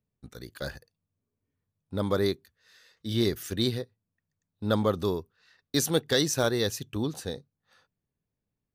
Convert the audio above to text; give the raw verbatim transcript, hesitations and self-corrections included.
तरीका है। नंबर एक, ये फ्री है। नंबर दो, इसमें कई सारे ऐसे टूल्स हैं